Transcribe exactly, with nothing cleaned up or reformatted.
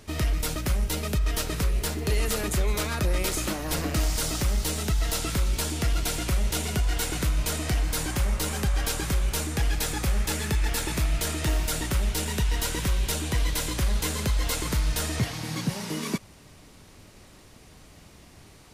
Listen to my bassline.